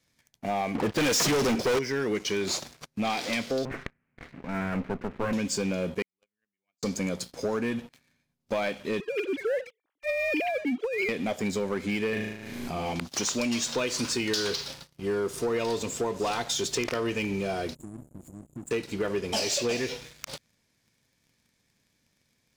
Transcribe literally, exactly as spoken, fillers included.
Um, it's in a sealed enclosure, which is not ample um, for performance in a big living room. You want something that's ported, but it, it nothing's overheated. Um, just when you splice into your your four yellows and four blacks, just tape everything, uh, tape keep everything isolated.